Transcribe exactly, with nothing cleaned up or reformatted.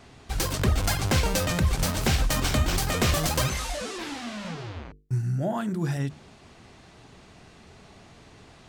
Moin, du Held.